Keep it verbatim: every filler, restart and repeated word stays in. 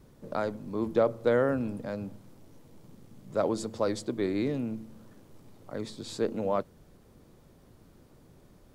I moved up there, and, and that was the place to be, and I used to sit and watch